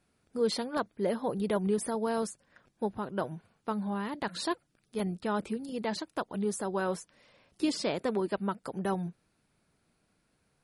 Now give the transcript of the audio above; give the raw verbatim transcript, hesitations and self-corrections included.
người sáng lập lễ hội nhi đồng New South Wales, một hoạt động văn hóa đặc sắc dành cho thiếu nhi đa sắc tộc ở New South Wales, chia sẻ tại buổi gặp mặt cộng đồng.